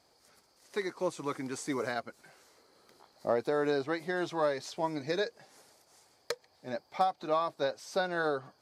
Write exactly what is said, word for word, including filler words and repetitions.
take a closer look and just see what happened. Alright, there it is. Right here is where I swung and hit it. And it popped it off that center